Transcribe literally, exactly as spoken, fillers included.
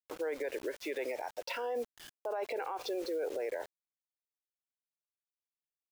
very good at refuting it at the time, but I can often do it later.